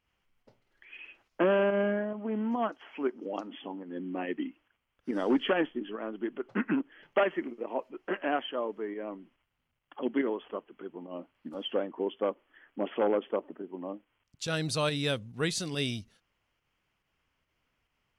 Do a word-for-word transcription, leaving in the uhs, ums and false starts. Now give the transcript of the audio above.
Uh, we might slip one song in there, maybe. You know, we change things around a bit, but basically the hot, our show will be um, will be all the stuff that people know. You know, Australian core stuff, my solo stuff that people know. James, I uh, recently